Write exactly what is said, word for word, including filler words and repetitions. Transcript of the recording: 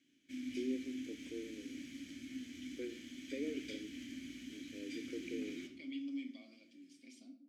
Sí, es un poco, pues pega diferente. O sea, yo creo que... A mí no me invade la tristeza.